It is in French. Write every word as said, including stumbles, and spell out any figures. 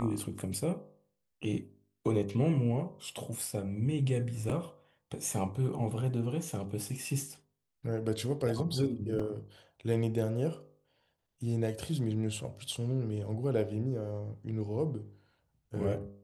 ou des trucs comme ça. Et honnêtement, moi, je trouve ça méga bizarre. C'est un peu, en vrai de vrai, c'est un peu sexiste. Ouais, bah, tu vois, par C'est un exemple, c'est, peu... euh, l'année dernière, il y a une actrice, mais je me souviens plus de son nom, mais en gros, elle avait mis un- une robe. euh, Ouais.